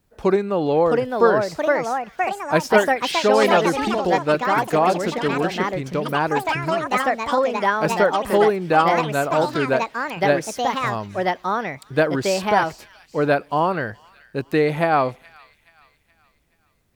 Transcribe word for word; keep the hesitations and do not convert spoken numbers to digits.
putting the Lord putting the first. Lord first. Lord first. I start, I start showing other people that the gods that they're worshiping don't matter to me. I start pulling down. I start pulling down that altar, that that respect, um, or that honor, that respect, or that honor that they have.